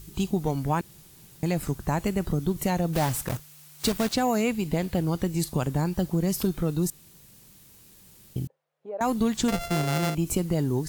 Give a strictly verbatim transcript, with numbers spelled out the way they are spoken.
cu bomboanele fructate de producție arăbească, ce făcea o evidentă notă discordantă cu restul produs. Erau dulciuri fine în ediție de lux,